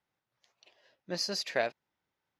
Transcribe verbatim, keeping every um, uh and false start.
Missus Travis